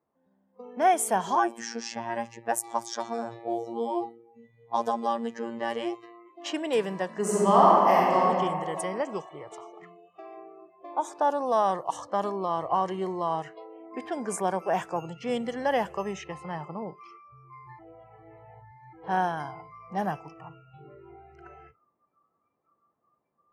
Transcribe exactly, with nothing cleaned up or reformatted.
Nəysə, hay düşür şəhərə ki, bəs padşahın oğlu adamlarını göndərir, kimin evində qızı var, əhvalını geyindirəcəklər, yoxlayacaqlar. Axtarırlar, axtarırlar, arayırlar. Bütün qızlara bu əqqabını geyindirirlər, əqqabı heç kəsin ayağına olur. Hə, nənə qurban.